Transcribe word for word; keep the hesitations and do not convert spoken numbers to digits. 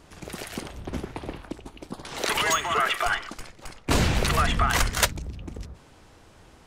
Deploying flashbang. Flashbang.